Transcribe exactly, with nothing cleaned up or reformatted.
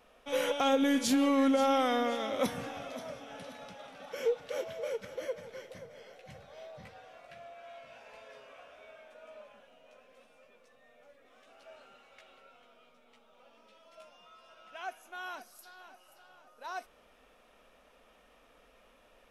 الجولة